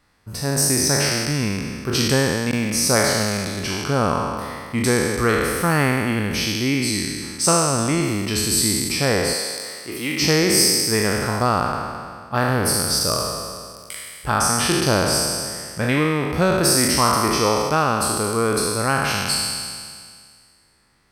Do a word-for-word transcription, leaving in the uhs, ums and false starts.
intensely sexual being, but you don't need sex with an individual girl. You don't break frame even if she leaves you. Some leave you just to see you chase. If you chase, they never come back. I know it's messed up. Passing should test. Many women will purposely try to get you off balance with their words or their actions.